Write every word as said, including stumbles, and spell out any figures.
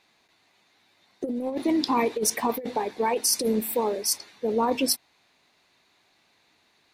The northern part is covered by bright stone forest, the largest